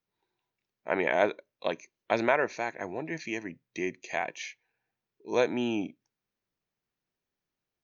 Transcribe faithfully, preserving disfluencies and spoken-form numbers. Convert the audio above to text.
I mean, as like as a matter of fact, I wonder if he ever did catch. Let me